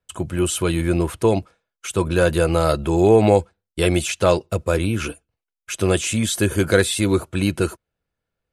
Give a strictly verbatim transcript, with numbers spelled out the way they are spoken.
Скуплю свою вину в том, что, глядя на Дуомо, я мечтал о Париже, что на чистых и красивых плитах